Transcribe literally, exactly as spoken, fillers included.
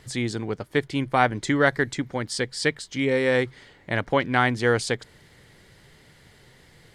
season with a fifteen five and two record, two point six six G A A, and a point nine oh six